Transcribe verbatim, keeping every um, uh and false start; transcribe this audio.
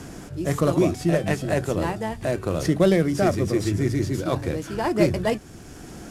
Eccola qui, silenzio. Eccola, eccola. Sì, quella è in ritardo. Sì, sì, sì, sì, sì, sì, ok.